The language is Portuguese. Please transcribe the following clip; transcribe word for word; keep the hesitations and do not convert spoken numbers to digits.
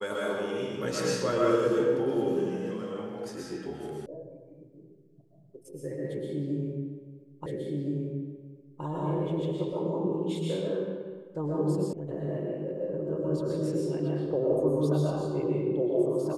Mas se espalhou pelo povo, então é bom que seja o povo. A gente já tocou uma lista, então você das organizações de povo, não sabe se o povo, não sabe